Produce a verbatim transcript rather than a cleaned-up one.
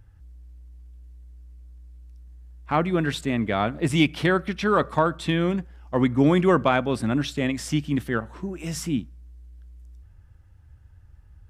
How do you understand God? Is he a caricature, a cartoon? Are we going to our Bibles and understanding, seeking to figure out who is he?